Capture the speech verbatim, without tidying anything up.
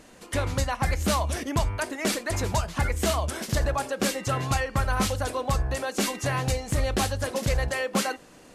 큰미나 하겠어 이 목같은 인생 대체 뭘 하겠어 잘 돼봤자 편의점 알바나 하고 살고 못되면 시공장 인생에 빠져 살고 걔네들보단